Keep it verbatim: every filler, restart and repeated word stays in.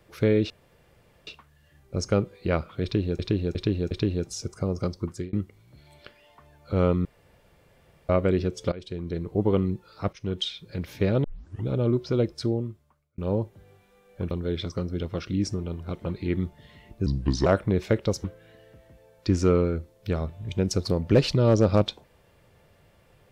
fähig. Das Ganze, ja, richtig, richtig, richtig, richtig, jetzt, jetzt kann man es ganz gut sehen. Ähm, da werde ich jetzt gleich den, den oberen Abschnitt entfernen in einer Loop-Selektion. Genau. Und dann werde ich das Ganze wieder verschließen und dann hat man eben diesen besagten Effekt, dass man diese, ja, ich nenne es jetzt mal Blechnase hat.